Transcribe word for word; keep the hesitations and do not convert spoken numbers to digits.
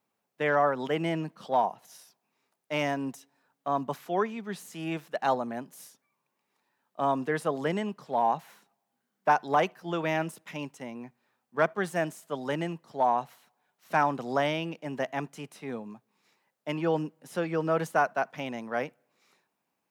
there are linen cloths. And um, before you receive the elements, um, there's a linen cloth that, like Luann's painting, represents the linen cloth found laying in the empty tomb. And you'll so you'll notice that that painting, right?